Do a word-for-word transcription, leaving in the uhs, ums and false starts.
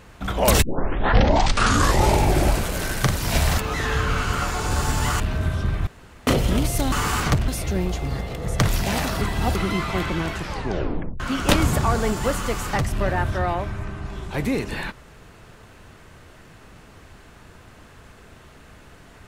You saw strange markings. That would probably point them out to Crow. He is our linguistics expert, after all. I did.